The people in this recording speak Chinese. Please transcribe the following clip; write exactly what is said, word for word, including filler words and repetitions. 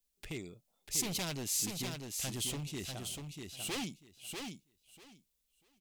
配额，剩下的时间它就松懈下来。所以，所以。